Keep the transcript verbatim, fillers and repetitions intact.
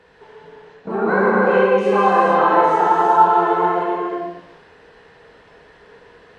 We're working side by side.